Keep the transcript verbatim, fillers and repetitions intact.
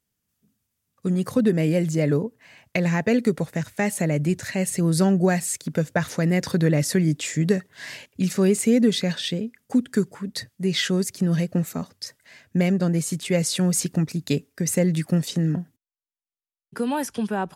Au micro de Maëlle Diallo, elle rappelle que pour faire face à la détresse et aux angoisses qui peuvent parfois naître de la solitude, il faut essayer de chercher, coûte que coûte, des choses qui nous réconfortent, même dans des situations aussi compliquées que celle du confinement. Comment est-ce qu'on peut apprendre